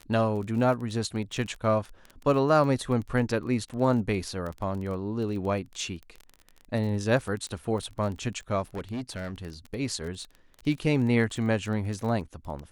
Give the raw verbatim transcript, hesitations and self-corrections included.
No, do not resist me, Chichikov, but allow me to imprint at least one baser upon your lily-white cheek." And in his efforts to force upon Chichikov what he termed his basers, he came near to measuring his length upon the